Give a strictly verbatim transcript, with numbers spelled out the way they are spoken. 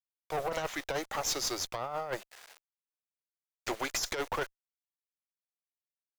But when every day passes us by, the weeks go quick.